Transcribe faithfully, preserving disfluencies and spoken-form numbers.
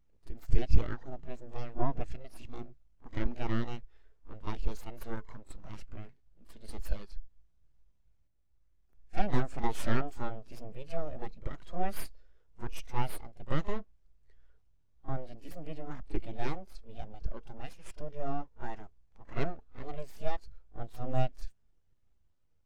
den Stage hier auch ablesen wollen, wo befindet sich mein Programm gerade und welcher Sensor kommt zum Beispiel zu dieser Zeit. Vielen Dank für das Schauen von diesem Video über die Bug-Tools Watch, Trace und Debugger. Und in diesem Video habt ihr gelernt, wie ihr mit Automation Studio euer Programm analysiert und somit